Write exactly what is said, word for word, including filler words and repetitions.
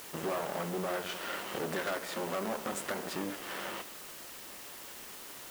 On voit en image des réactions vraiment instinctives